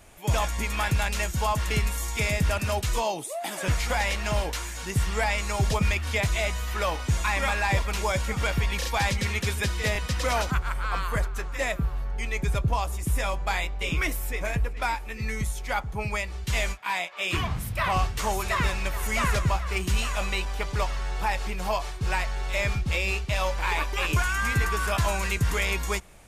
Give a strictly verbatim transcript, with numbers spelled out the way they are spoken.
Duppy man, I never been scared of no ghost. So try no, this rhino will make your head float. I'm alive and working perfectly fine, you niggas are dead, bro. I'm pressed to death, you niggas are past your sell by date. Missing. Heard about the new strap and went M I A. Heart colder than the freezer, but the heater make your block piping hot like M A L I A. You niggas are only brave when